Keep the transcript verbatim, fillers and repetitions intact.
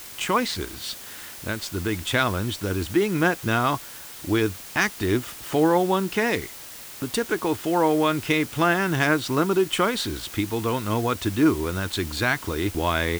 choices. That's the big challenge that is being met now with active four oh one k. The typical four oh one k plan has limited choices. People don't know what to do, and that's exactly why